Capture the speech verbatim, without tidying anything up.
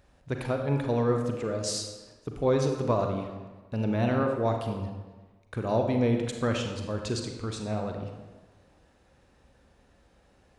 The cut and color of the dress, the poise of the body, and the manner of walking could all be made expressions of artistic personality.